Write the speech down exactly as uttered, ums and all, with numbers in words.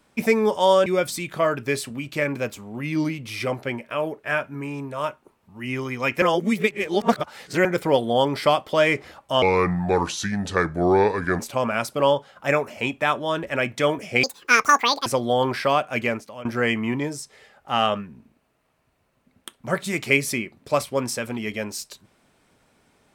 Anything on U F C card this weekend that's really jumping out at me? Not really. Like, you know, we look. Is there to throw a long shot play on, on Marcin Tybura against Tom Aspinall? I don't hate that one, and I don't hate uh, Paul Craig as a long shot against Andre Muniz. Um, Mark Diakase plus one seventy against